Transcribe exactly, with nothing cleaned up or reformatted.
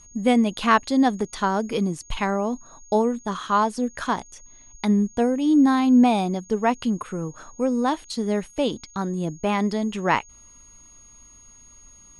Then the captain of the tug in his peril ordered the hawser cut, and thirty-nine men of the wrecking crew were left to their fate on the abandoned wreck.